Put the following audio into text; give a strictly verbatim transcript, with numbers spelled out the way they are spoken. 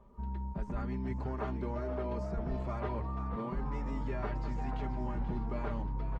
از زمین میکنم دائم به آسمون فرار، مهم نی دیگه هر چیزی که مهم بود برام.